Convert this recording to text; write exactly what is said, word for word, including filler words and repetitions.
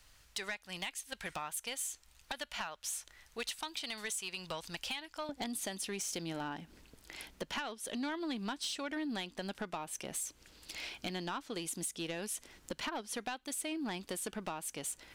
Directly next to the proboscis are the palps, which function in receiving both mechanical and sensory stimuli. The palps are normally much shorter in length than the proboscis. In Anopheles mosquitoes, the palps are about the same length as the proboscis,